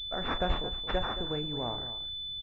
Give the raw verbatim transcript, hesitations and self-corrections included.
are special just the way you are.